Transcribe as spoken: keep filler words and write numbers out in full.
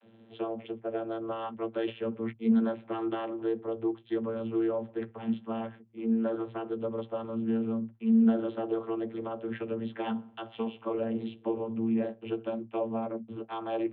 Są przedstawiane na proteście, otóż inne standardy produkcji obowiązują w tych państwach, inne zasady dobrostanu zwierząt, inne zasady ochrony klimatu i środowiska, a co z kolei spowoduje, że ten towar z Ameryki